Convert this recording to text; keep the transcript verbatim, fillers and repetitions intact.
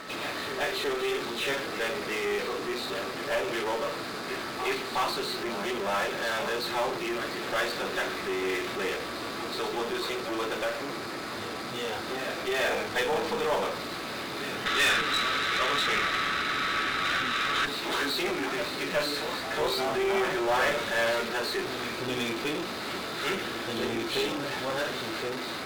Actually, we checked that the, this angry robot, it passes the green line, and that's how it tries to attack the player. So what do you think we would attack him? Yeah. Yeah, yeah. I vote for the robot. Yeah, robot swing. You see, it has crossed the, the line, and that's it. Can you kill? Hmm? Can you kill? What happened to kill?